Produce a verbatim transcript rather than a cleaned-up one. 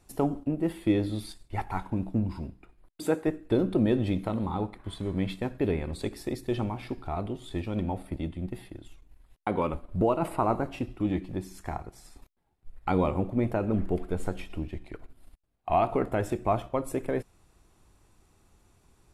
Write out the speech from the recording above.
estão indefesos e atacam em conjunto. Não precisa ter tanto medo de entrar numa água que possivelmente tem a piranha, a não ser que você esteja machucado ou seja um animal ferido e indefeso. Agora, bora falar da atitude aqui desses caras. Agora, vamos comentar um pouco dessa atitude aqui, ó. Ao ela cortar esse plástico, pode ser que ela